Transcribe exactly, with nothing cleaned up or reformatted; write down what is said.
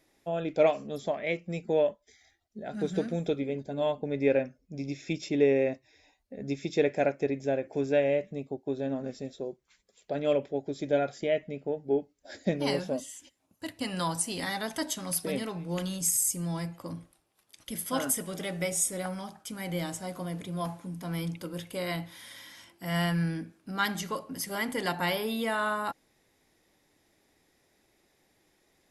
però non so, etnico a questo Mhm. punto diventa, no, come dire, di difficile, eh, difficile caratterizzare cos'è etnico, cos'è no, nel senso, spagnolo può considerarsi etnico? Boh, non lo Eh, so. s- perché no? Sì, eh, in realtà c'è uno Sì. spagnolo buonissimo, ecco, che Ah, forse potrebbe essere un'ottima idea, sai, come primo appuntamento, perché ehm, mangi co- sicuramente la paella